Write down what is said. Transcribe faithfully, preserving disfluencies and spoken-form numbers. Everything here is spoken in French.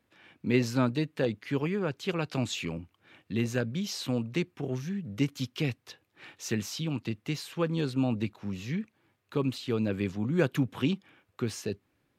Mais un détail curieux attire l'attention. Les habits sont dépourvus d'étiquettes. Celles-ci ont été soigneusement décousues, comme si on avait voulu à tout prix que cette